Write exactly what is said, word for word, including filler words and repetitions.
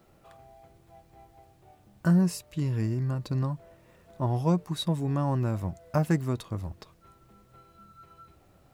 Inspirez maintenant en repoussant vos mains en avant avec votre ventre.